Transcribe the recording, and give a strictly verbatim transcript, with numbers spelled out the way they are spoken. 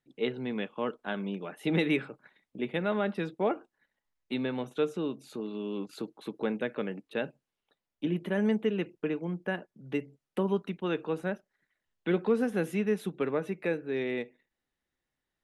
es mi mejor amigo, así me dijo. Le dije, no manches, ¿por? Y me mostró su, su, su, su cuenta con el chat. Y literalmente le pregunta de todo tipo de cosas, pero cosas así de súper básicas de